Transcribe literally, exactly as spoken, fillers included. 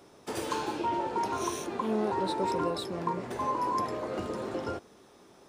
You know what? Let's go for this one.